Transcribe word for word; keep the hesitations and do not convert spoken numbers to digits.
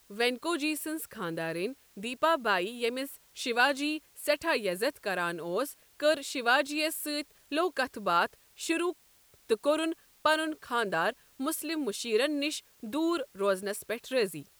وینکوجی سٕنٛز خانٛدارِنۍ دیپا بایی ییٚمِس شیواجی سٮ۪ٹھاہ یَزتھ کران اوس کٔر شیواجی یس سۭتۍ لو کتھ باتھ شروٗع تہٕ کوٚرُن پنُن خانٛدار مسلم مشیرن نِش دوٗر روزنس پٮ۪ٹھ رٲضی۔